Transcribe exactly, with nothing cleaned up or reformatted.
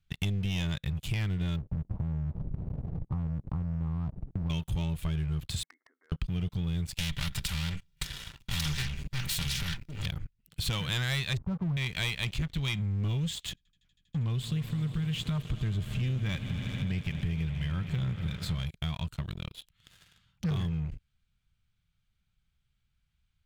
India and Canada um, are not well qualified enough to speak to their political landscape at the time. Um, so, yeah. So, and I, I stuck away. I, I kept away most, mostly from the British stuff, but there's a few that make it big in America. That, so I, I'll cover those. Um.